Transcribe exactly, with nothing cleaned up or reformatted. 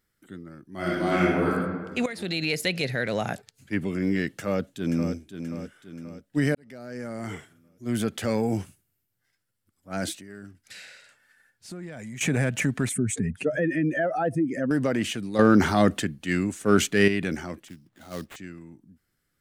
In my line of work. He works with E D S. They get hurt a lot. People can get cut and cut and cut and cut. We had a guy uh, lose a toe last year. So yeah, you should have had troopers first aid. And, and I think everybody should learn how to do first aid and how to how to